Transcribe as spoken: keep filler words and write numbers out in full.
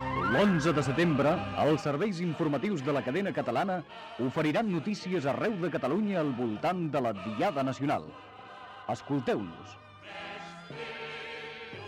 L'onze de setembre, els serveis informatius de la cadena catalana oferiran notícies arreu de Catalunya al voltant de la Diada Nacional. Escolteu-los.